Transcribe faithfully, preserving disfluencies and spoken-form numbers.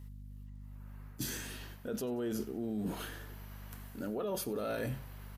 That's always ooh. Now what else would I?